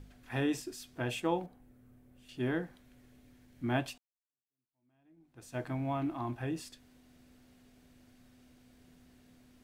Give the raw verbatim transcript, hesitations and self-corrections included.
paste special here, match the second one on paste.